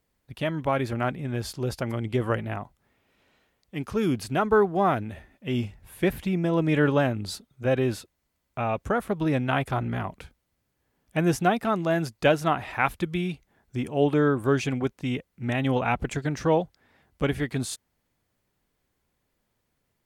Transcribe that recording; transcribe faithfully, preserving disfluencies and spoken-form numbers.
The camera bodies are not in this list I'm going to give right now. Includes, number one, a fifty millimeter lens that is uh, preferably a Nikon mount. And this Nikon lens does not have to be the older version with the manual aperture control, but if you're cons-